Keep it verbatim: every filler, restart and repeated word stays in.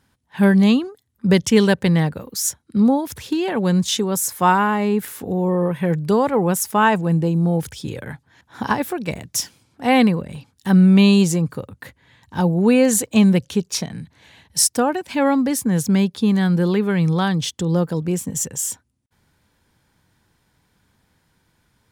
Her name, Betilda Penagos, moved here when she was five, or her daughter was five when they moved here. I forget. Anyway, amazing cook, a whiz in the kitchen. Started her own business making and delivering lunch to local businesses.